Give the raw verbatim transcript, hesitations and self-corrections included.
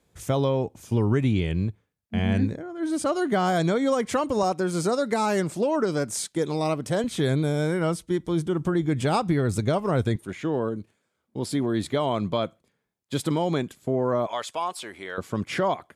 fellow Floridian. And mm-hmm. you know, there's this other guy. I know you like Trump a lot. There's this other guy in Florida that's getting a lot of attention. Uh, you know, people, he's doing a pretty good job here as the governor, I think, for sure. And we'll see where he's going. But just a moment for uh, our sponsor here from Chalk.